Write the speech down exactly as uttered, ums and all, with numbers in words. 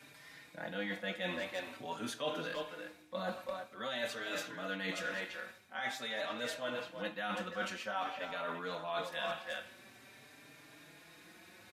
I know you're thinking, thinking, well, who sculpted it? But, but the real answer is Mother Nature. Actually, on this one, went down to the butcher shop and got a real hog's head.